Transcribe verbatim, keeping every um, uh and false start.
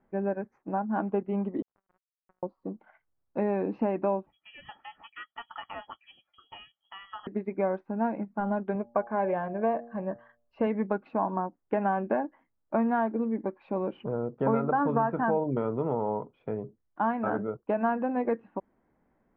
süreler açısından hem dediğin gibi olsun, e, şeyde olsun, biri görseler insanlar dönüp bakar yani ve hani şey bir bakış olmaz. Genelde önyargılı bir bakış olur. Evet, O genelde yüzden pozitif zaten olmuyor değil mi o şey aynen yargı? genelde negatif